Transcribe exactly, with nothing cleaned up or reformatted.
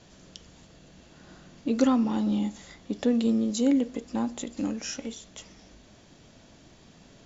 игромания итоги недели пятнадцать ноль шесть